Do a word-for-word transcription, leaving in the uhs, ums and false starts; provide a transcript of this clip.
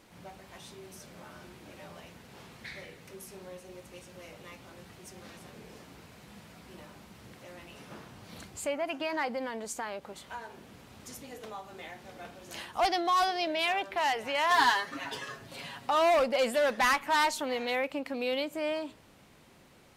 repercussions from, you know, like, like consumerism. It's basically an icon of consumerism. You know, if there are any. Say that again. I didn't understand your question. Um, just because the Mall of America represents. Oh, the Mall of the Americas. Yeah. yeah. Oh, is there a backlash from the American community?